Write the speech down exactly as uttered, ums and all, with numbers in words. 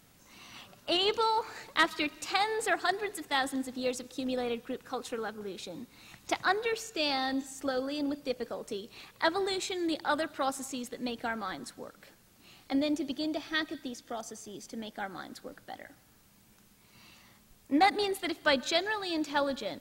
able, after tens or hundreds of thousands of years of accumulated group cultural evolution, to understand, slowly and with difficulty, evolution and the other processes that make our minds work, and then to begin to hack at these processes to make our minds work better. And that means that if by generally intelligent